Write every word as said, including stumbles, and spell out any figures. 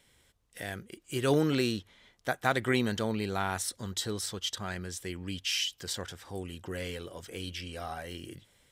um, it only that that agreement only lasts until such time as they reach the sort of holy grail of A G I.